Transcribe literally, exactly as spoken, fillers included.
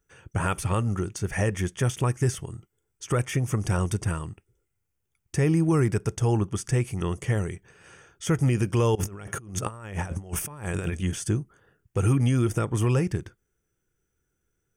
perhaps hundreds of hedges just like this one, stretching from town to town. Taily worried at the toll it was taking on Kerry. Certainly the glow of the raccoon's eye had more fire than it used to, but who knew if that was related?